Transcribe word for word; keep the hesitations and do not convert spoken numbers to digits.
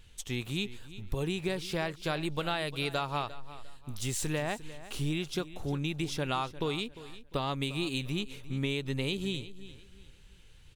Pastry गी बड़ी गै शैल चाल्ली बनाया गेदा हा। जिसलै खीर च खूनी दी शनाख्त होई तां मिगी एह्दी मेद नेईं ही।